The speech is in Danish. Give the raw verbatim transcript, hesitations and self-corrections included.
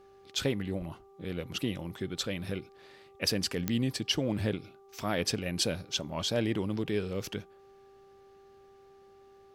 tre millioner, eller måske ovenkøbet tre komma fem. Altså en Scalvini til to komma fem fra Atalanta, som også er lidt undervurderet ofte.